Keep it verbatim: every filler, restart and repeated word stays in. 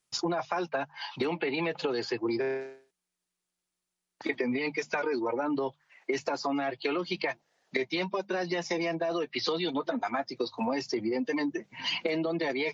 una falta de un perímetro de seguridad que tendrían que estar resguardando esta zona arqueológica. De tiempo atrás ya se habían dado episodios no tan dramáticos como este, evidentemente, en donde había